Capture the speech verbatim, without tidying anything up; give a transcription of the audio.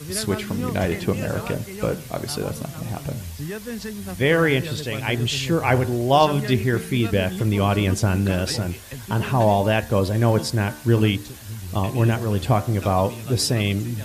switch from United to American, but obviously that's not going to happen. Very interesting. I'm sure I would love to hear feedback from the audience on this and on how all that goes. I know it's not really, uh, we're not really talking about the same